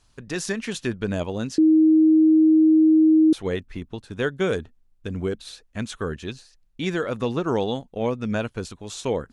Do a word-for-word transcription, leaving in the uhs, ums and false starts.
Disinterested benevolence persuade people to their good than whips and scourges, either of the literal or the metaphysical sort.